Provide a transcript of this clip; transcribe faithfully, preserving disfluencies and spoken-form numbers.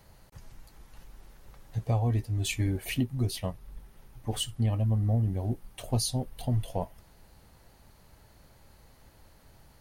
La parole est à Monsieur Philippe Gosselin, pour soutenir l'amendement numéro trois cent trente-trois.